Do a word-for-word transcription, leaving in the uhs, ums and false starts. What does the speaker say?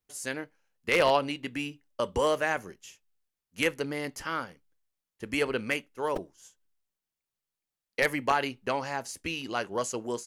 center, they all need to be above average. Give the man time to be able to make throws. Everybody don't have speed like Russell Wilson